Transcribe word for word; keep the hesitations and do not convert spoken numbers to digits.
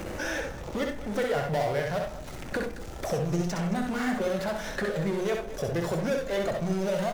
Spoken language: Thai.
ไม่อยากบอกเลยครับก็ผมดีใจมากๆเลยครับคือไอ้ดิวเนี่ยผมเป็นคนเลือกเองกับมือเลยครับ